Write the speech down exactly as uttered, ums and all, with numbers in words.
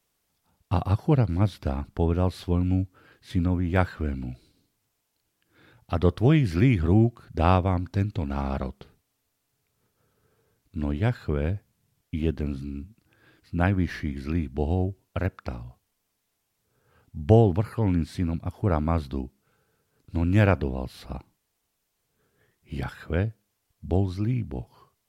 A Achura Mazda povedal svojmu synovi Jachvému: A do tvojich zlých rúk dávam tento národ. No Jachvé, jeden z, z najvyšších zlých bohov, reptal. Bol vrcholným synom Achura Mazdu, no neradoval sa. Jachvé bol zlý boh